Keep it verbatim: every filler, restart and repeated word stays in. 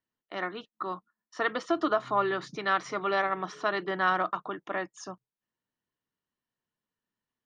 Era ricco, sarebbe stato da folle ostinarsi a voler ammassare denaro a quel prezzo.